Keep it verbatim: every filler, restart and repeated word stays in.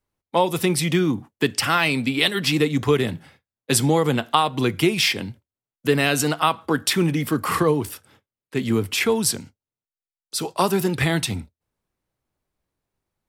all the things you do, the time, the energy that you put in, as more of an obligation than as an opportunity for growth that you have chosen. So other than parenting,